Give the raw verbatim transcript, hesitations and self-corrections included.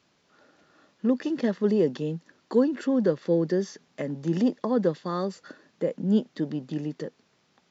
looking carefully again, going through the folders and delete all the files that need to be deleted